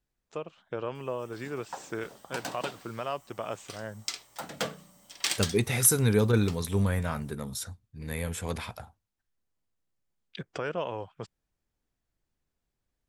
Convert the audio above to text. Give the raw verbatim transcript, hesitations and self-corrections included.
اكتر. هي رملة لذيذة بس الحركة في الملعب تبقى اسرع يعني. طب ايه تحس ان الرياضة اللي مظلومة هنا عندنا مثلا ان هي مش واخدة حقها؟ الطايرة اه بس.